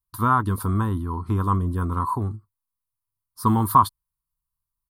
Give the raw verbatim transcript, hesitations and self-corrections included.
vägen för mig och hela min generation. Som om fast